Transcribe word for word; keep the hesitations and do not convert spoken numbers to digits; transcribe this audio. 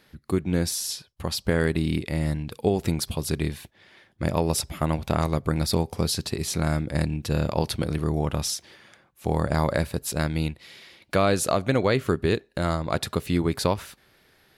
goodness, prosperity, and all things positive. May Allah subhanahu wa ta'ala bring us all closer to Islam and uh, ultimately reward us for our efforts. Ameen. Guys, I've been away for a bit. Um, I took a few weeks off.